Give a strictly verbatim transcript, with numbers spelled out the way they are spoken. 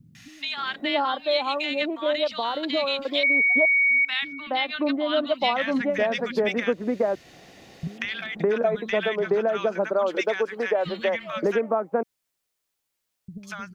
बिहार पे बिहार हम पे यही हम कहेंगे यही कहेंगे बारिश हो बारिश हो जाएगी, जाएगी, ये बैट्स घूम जाएंगे, बैट्स घूम उनके जाएंगे, उनके बाल घूम जाएंगे, कह सकते हैं जी कुछ भी कह डे लाइट खत्म है, डे लाइट का खतरा हो सकता है, कुछ भी कह सकते हैं, लेकिन पाकिस्तान